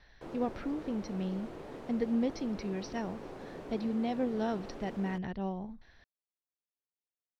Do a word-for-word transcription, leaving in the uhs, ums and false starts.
You are proving to me, and admitting to yourself, that you never loved that man at all.